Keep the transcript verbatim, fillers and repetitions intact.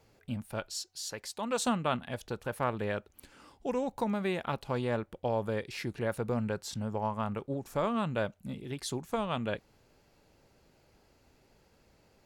inför sextonde söndagen efter trefaldighet, och då kommer vi att ha hjälp av Kyrkliga förbundets nuvarande ordförande, riksordförande